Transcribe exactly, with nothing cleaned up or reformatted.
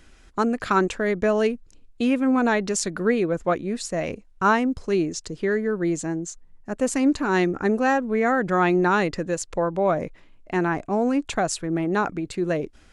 On the contrary, Billy, even when I disagree with what you say, I'm pleased to hear your reasons. At the same time, I'm glad we are drawing nigh to this poor boy, and I only trust we may not be too late.